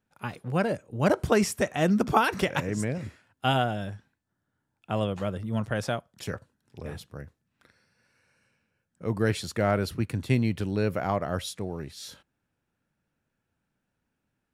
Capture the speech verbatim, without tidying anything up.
I what a what a place to end the podcast. Amen. Uh, I love it, brother. You want to pray us out? Sure. Let yeah. us pray. Oh, gracious God, as we continue to live out our stories,